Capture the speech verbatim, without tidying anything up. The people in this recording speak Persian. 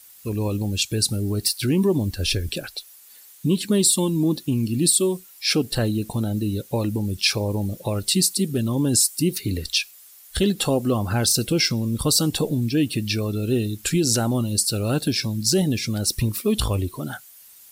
سولو آلبومش به اسم Wet Dream رو منتشر کرد. نیک میسون موند انگلیس و شد تهیه کننده آلبوم چهارم آرتیستی به نام استیو هیلچ. خیلی تابلو هم هر سه تاشون می‌خواستن تا اونجایی که جا داره توی زمان استراحتشون ذهنشون از پینک فلوید خالی کنن.